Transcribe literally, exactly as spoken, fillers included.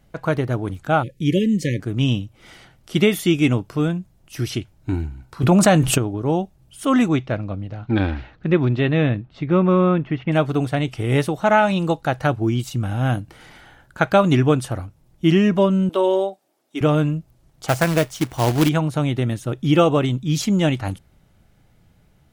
약화되다 보니까 이런 자금이 기대 수익이 높은 주식, 음. 부동산 쪽으로 쏠리고 있다는 겁니다. 네. 근데 문제는 지금은 주식이나 부동산이 계속 화랑인 것 같아 보이지만 가까운 일본처럼 일본도 이런 자산가치 버블이 형성이 되면서 잃어버린 이십 년이 단